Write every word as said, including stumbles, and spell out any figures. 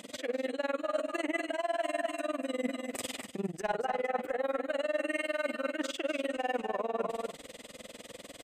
শুইলা মদিনায় তুমি জ্বালায়া প্রেমের আগুন শুইলা